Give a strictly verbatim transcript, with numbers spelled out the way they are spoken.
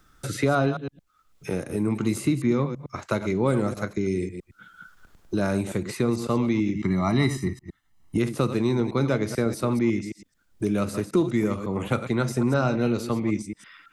social eh, en un principio, hasta que, bueno, hasta que la infección zombie prevalece. Y esto teniendo en cuenta que sean zombies de los estúpidos, como los que no hacen nada, no los zombies